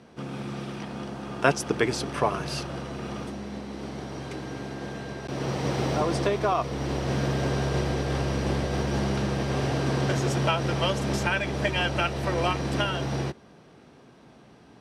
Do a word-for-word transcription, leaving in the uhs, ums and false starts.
That's the biggest surprise. That was takeoff. This is about the most exciting thing I've done for a long time.